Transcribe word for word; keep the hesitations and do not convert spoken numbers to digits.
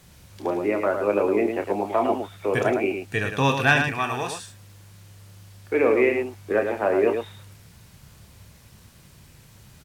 Buen día para toda la audiencia, ¿cómo estamos? ¿Todo pero, tranqui? Pero todo tranqui, hermano, ¿vos? Pero bien, gracias a Dios.